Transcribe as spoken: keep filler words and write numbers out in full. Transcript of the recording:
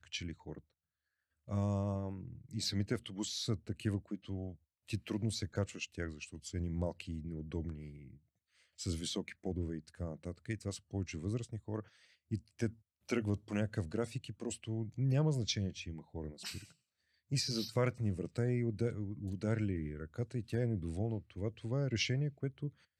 качили хората. А, и самите автобуси са такива, които ти трудно се качваш тях, защото са едни малки, неудобни, с високи подове и така нататък. И това са повече възрастни хора. И те тръгват по някакъв график и просто няма значение, че има хора на спирка. И се затварят ни врата и ударили ръката и тя е недоволна от това. Това е решение, което